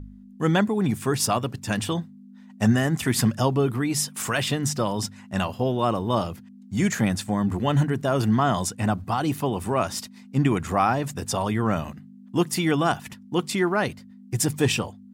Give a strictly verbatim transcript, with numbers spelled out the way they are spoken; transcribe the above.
Remember when you first saw the potential? And then through some elbow grease, fresh installs, and a whole lot of love, you transformed one hundred thousand miles and a body full of rust into a drive that's all your own. Look to your left. Look to your right. It's official.